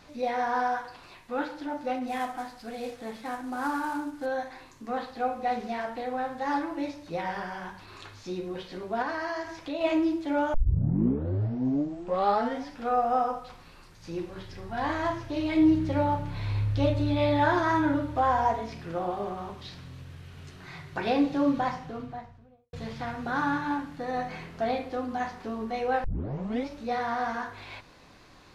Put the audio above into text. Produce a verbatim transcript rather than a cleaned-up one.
Я vostro гоня пастурица шарманта, vostro гоня per guardare bestia, si vos trovați che ani trop, podes crops, si vos trovați che ani trop, che tireranno pares crops. Prendo un bastone pasturița șarmantă, prendo un bastone per guardare bestia.